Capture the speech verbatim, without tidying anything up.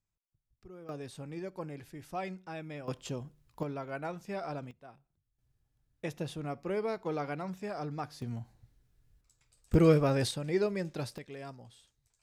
Prueba de sonido con el Fifine A M ocho, con la ganancia a la mitad. Esta es una prueba con la ganancia al máximo. Prueba de sonido mientras tecleamos.